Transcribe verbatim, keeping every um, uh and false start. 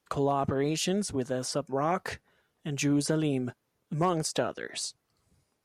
Collaborations with Aesop Rock and Jerusalem, amongst others.